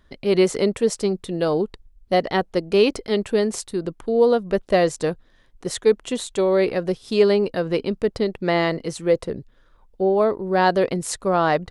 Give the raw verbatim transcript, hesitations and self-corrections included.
It is interesting to note that at the gate entrance to the pool of Bethesda, the scripture story of the healing of the impotent man is written, or rather inscribed,